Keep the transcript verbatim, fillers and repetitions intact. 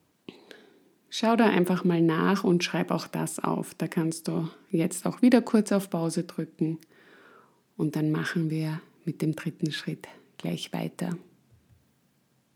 Schau da einfach mal nach und schreib auch das auf. Da kannst du jetzt auch wieder kurz auf Pause drücken und dann machen wir mit dem dritten Schritt gleich weiter.